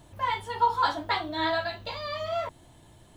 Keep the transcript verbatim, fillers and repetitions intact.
แฟนฉันเขาขอฉันแต่งงานแล้วนะแก